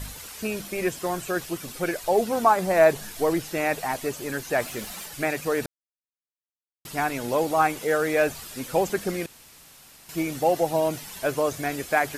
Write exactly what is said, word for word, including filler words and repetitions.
fifteen feet of storm surge, which would put it over my head where we stand at this intersection. Mandatory county and low-lying areas, the coastal community, mobile homes, as well as manufactured